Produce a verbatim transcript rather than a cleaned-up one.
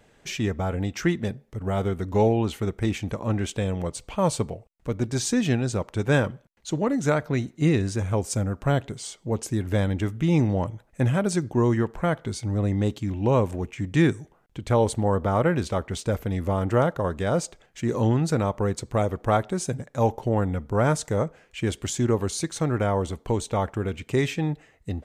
pushy about any treatment, but rather the goal is for the patient to understand what's possible. But the decision is up to them. So what exactly is a health-centered practice? What's the advantage of being one? And how does it grow your practice and really make you love what you do? To tell us more about it is Doctor Stephanie Vondrak, our guest. She owns and operates a private practice in Elkhorn, Nebraska. She has pursued over six hundred hours of postdoctorate education in